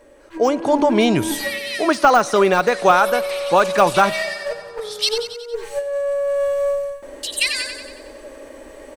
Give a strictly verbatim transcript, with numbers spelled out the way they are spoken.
ou em condomínios. Uma instalação inadequada pode causar